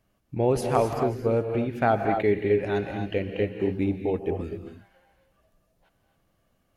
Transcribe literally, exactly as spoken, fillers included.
Most houses were prefabricated and intended to be portable.